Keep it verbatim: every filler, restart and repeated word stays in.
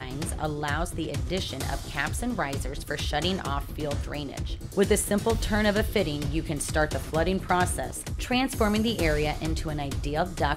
allows the addition of caps and risers for shutting off field drainage. With a simple turn of a fitting, you can start the flooding process, transforming the area into an ideal duck